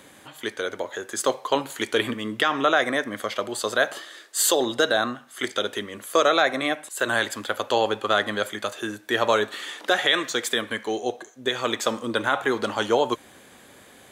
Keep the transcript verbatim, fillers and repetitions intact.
flyttade tillbaka hit till Stockholm, flyttade in i min gamla lägenhet, min första bostadsrätt, sålde den, flyttade till min förra lägenhet. Sen har jag liksom träffat David på vägen, vi har flyttat hit. Det har varit, det har hänt så extremt mycket och det har liksom under den här perioden har jag